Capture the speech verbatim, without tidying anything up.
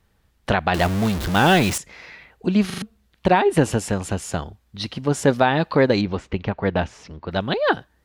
trabalha muito mais, o livro traz essa sensação de que você vai acordar e você tem que acordar às cinco da manhã.